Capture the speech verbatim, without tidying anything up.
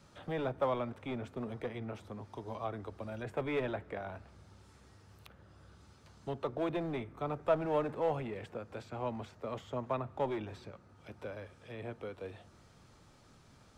Millä tavalla nyt kiinnostunut enkä innostunut koko aurinkopaneeleista vieläkään. Mutta kuitenkin niin, kannattaa minua nyt ohjeistaa tässä hommassa, että osaan panna koville se, että ei, ei höpötä.